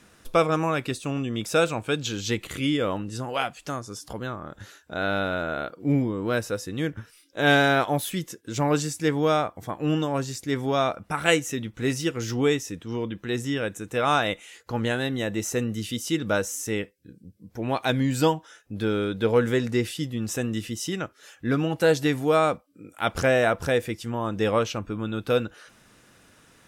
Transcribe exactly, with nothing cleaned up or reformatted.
C'est pas vraiment la question du mixage, en fait, j'écris en me disant ouais putain ça c'est trop bien euh, ou ouais ça c'est nul. Euh, ensuite, j'enregistre les voix, enfin, on enregistre les voix, pareil, c'est du plaisir, jouer, c'est toujours du plaisir, et cetera. Et quand bien même il y a des scènes difficiles, bah, c'est, pour moi, amusant de, de relever le défi d'une scène difficile. Le montage des voix, après, après, effectivement, des rushs un peu monotones,